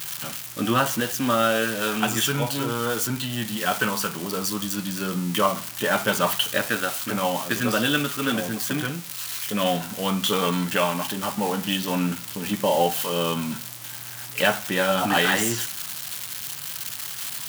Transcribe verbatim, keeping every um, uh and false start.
Ja. Und du hast letztes Mal ähm, also gesprochen... Also es sind, äh, sind die, die Erdbeeren aus der Dose, also so diese, diese, ja, der Erdbeersaft. Erdbeersaft, ne? Genau. Bisschen also Vanille mit drin, ein bisschen Zimt. Genau, und ähm, ja, nachdem hat man irgendwie so ein, so ein Hieper auf ähm, Erdbeereis.